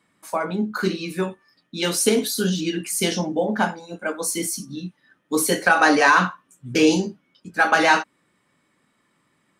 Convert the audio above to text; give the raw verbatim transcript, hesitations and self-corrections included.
forma incrível, e eu sempre sugiro que seja um bom caminho para você seguir, você trabalhar bem e trabalhar